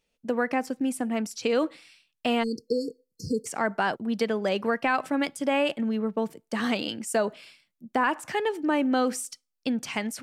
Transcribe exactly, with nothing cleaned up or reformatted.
the workouts with me sometimes too. And it kicks our butt. We did a leg workout from it today and we were both dying. So that's kind of my most intense